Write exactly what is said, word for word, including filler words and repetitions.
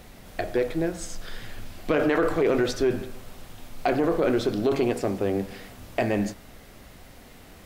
epicness, but I've never quite understood, I've never quite understood looking at something and then